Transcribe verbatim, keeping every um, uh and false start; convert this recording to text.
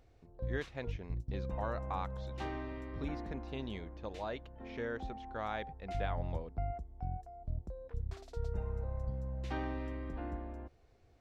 Your attention is our oxygen. Please continue to like, share, subscribe, and download.